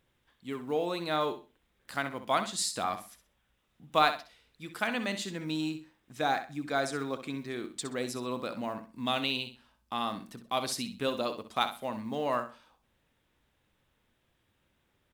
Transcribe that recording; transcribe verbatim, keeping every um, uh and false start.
you're rolling out kind of a bunch of stuff, but you kind of mentioned to me that you guys are looking to to raise a little bit more money um, to obviously build out the platform more.